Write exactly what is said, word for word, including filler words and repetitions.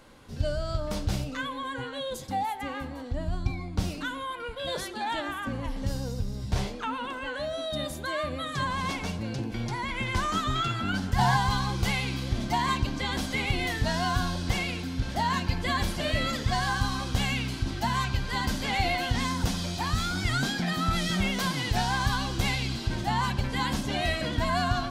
Love me. I wanna lose her. Love me. I wanna lose her. I wanna lose my mind. Hey, oh, love me like you just did. Love me like you just did. Love me like you just did. Oh, oh, oh, oh, oh, love me like you just did. Love